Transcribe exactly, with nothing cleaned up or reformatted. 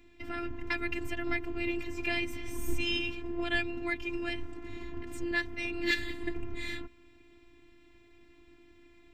If I would ever consider microwaving, because you guys see what I'm working with, it's nothing.